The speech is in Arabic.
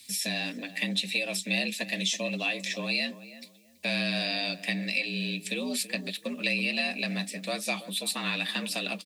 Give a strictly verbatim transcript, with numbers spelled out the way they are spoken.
فما كانش فيه راس مال، فكان الشغل ضعيف شويه، فكان الفلوس كانت بتكون قليله لما تتوزع خصوصا على خمسه لاكتر